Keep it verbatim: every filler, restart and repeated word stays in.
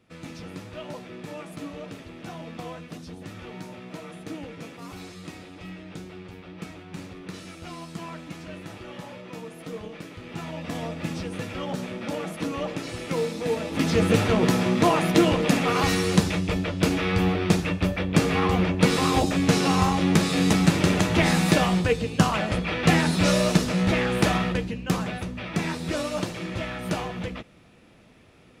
No more school, no more teachers, no more school, come on. No more teachers, no more school, no more teachers, no more school, no more teachers, no more school, come on. Come on, come on. Can't stop making noise, faster. Can't stop making noise, faster. Can't stop making